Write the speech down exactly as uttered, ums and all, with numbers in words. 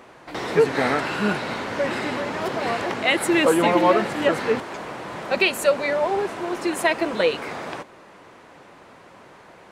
It's risky. Oh, you want water? Yes, please. Okay, so we're almost close to the second lake.